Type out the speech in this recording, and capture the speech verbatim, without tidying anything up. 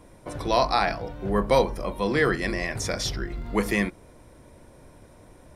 Claw Isle were both of Valyrian ancestry. Within